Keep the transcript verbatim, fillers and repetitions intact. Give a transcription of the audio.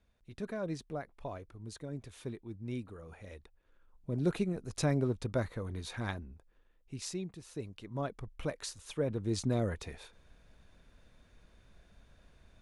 He took out his black pipe and was going to fill it with Negro head, when looking at the tangle of tobacco in his hand, he seemed to think it might perplex the thread of his narrative.